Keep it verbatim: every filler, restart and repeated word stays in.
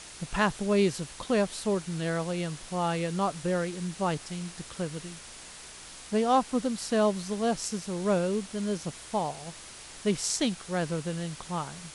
The pathways of cliffs ordinarily imply a not very inviting declivity. They offer themselves less as a road than as a fall. They sink rather than incline.